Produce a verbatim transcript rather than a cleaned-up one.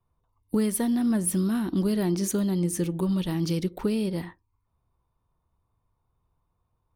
Weza n'amazima ngu erangi zoona niziruga omu rangi erikwera?